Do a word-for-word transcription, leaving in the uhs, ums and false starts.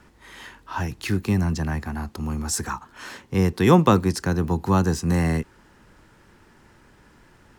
はい、休憩なんじゃないかなと思いますが、えっとよんぱくいつかで僕はですね